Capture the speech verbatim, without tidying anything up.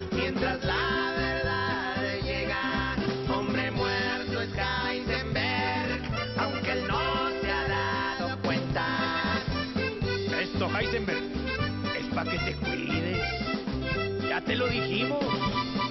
Mientras la verdad llega, hombre muerto es Heisenberg, aunque él no se ha dado cuenta. Esto, Heisenberg, es pa' que te cuides. Ya te lo dijimos.